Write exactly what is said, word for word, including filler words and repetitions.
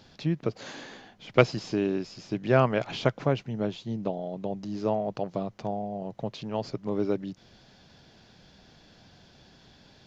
parce- Je sais pas si c'est si c'est bien, mais à chaque fois, je m'imagine dans, dans dix ans, dans vingt ans, en continuant cette mauvaise habitude.